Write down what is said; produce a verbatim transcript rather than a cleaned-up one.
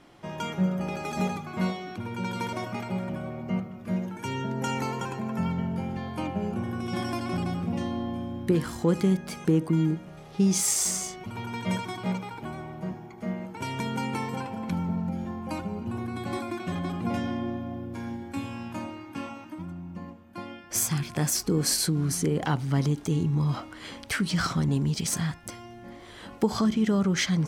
به خودت بگو هیس. سردست و سوز اول دی ماه توی خانه می ریزد. بخاری را روشن